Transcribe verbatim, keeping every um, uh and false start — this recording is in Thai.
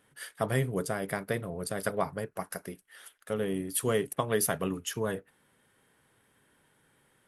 ทำให้หัวใจการเต้นของหัวใจจังหวะไม่ปกติก็เลยช่วยต้องเลยใส่บอลลูนช่วย